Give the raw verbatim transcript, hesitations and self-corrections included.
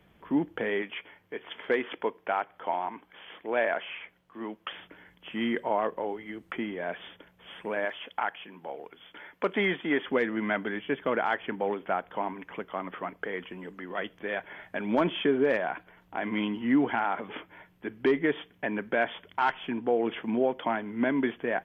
group page. It's facebook.com slash groups, G R O U P S, slash Action Bowlers. But the easiest way to remember it is just go to action bowlers dot com and click on the front page, and you'll be right there. And once you're there, I mean, you have the biggest and the best Action Bowlers from all time members there